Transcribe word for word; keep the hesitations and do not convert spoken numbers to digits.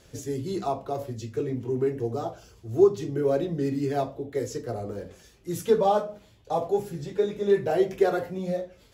से ही आपका physical improvement होगा। वो जिम्मेवारी मेरी है आपको कैसे कराना है। इसके बाद आपको फिजिकली के लिए डाइट क्या रखनी है,